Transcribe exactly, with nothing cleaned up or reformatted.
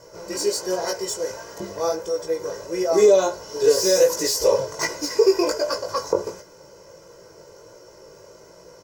This is the artist way. One, two, three, go. We are, we are the, the safety store.